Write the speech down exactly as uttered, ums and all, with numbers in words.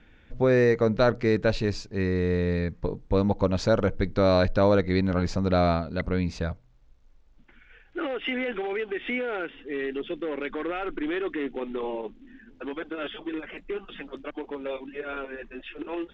¿Puede contar qué detalles eh, po podemos conocer respecto a esta obra que viene realizando la, la provincia? No, sí, bien, como bien decías, eh, nosotros recordar primero que cuando al momento de asumir la gestión nos encontramos con la unidad de detención once,